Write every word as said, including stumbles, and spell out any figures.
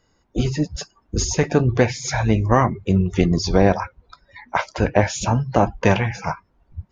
It is the second best-selling rum in Venezuela, after "Es Santa Teresa".